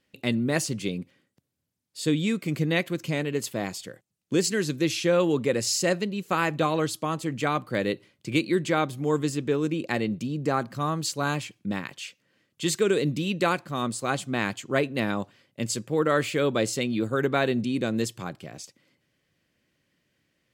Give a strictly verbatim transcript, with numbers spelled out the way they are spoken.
and messaging so you can connect with candidates faster. Listeners of this show will get a seventy-five dollars sponsored job credit to get your jobs more visibility at Indeed.com slash match. Just go to Indeed.com slash match right now and support our show by saying you heard about Indeed on this podcast.